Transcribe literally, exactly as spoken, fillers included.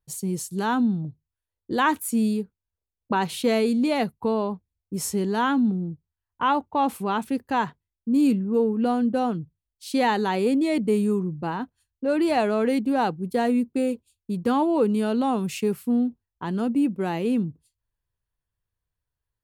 ẹ̀sìn Ìsìláàmù láti pàṣẹ Ilé ẹ̀kọ́ Ìsìláàmù Awqaf Africa ní ìlú London ṣe àlàyé ní èdè Yorùbá lórí ẹ̀rọ rédíò Abuja wípé ìdánwò ni Ọlọ́run ṣe fún Ànábì Ibrahim.